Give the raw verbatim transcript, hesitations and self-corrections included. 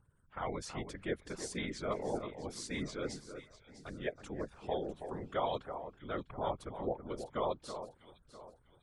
How was he to give to Caesar all that was Caesar's, and yet to withhold from God no part of what was God's?